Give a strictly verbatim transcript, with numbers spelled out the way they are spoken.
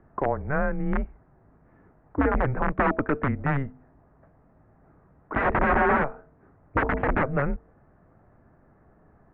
ก่อนหน้านี้ก็ยังเห็นทำตัวปกติดีใครจะรู้ว่าว่าเขาคิดแบบนั้น